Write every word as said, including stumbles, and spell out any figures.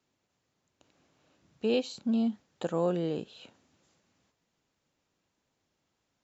песни троллей